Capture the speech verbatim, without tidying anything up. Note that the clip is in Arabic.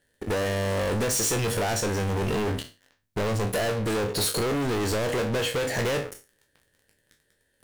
ده دس سم في العسل زي ما بنقول. لو انت قاعد بتسكرول يظهر لك بقى شويه حاجات